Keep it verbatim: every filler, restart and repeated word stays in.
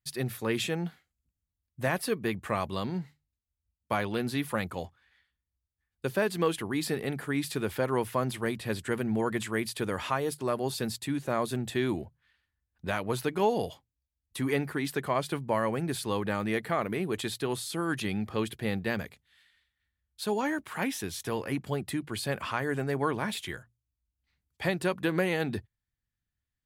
Inflation? That's a Big Problem. By Lindsay Frankel. The Fed's most recent increase to the federal funds rate has driven mortgage rates to their highest level since two thousand two. That was the goal, to increase the cost of borrowing to slow down the economy, which is still surging post-pandemic. So why are prices still eight point two percent higher than they were last year? Pent-up demand.